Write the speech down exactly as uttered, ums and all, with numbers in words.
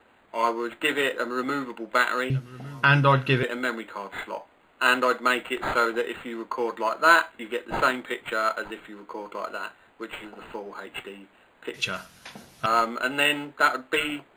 I would give it a removable battery, and I'd give it a memory card slot. And I'd make it so that if you record like that, you get the same picture as if you record like that, which is the full H D picture. Um, and then that would be